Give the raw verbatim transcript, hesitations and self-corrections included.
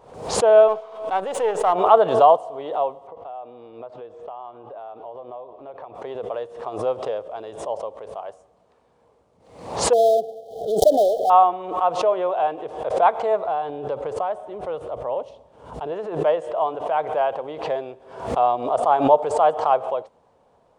So now this is some other results. We our um, method is sound, um, although no, no complete, but it's conservative and it's also precise. So in summary, um, I've shown you an effective and precise inference approach, and this is based on the fact that we can um, assign more precise type for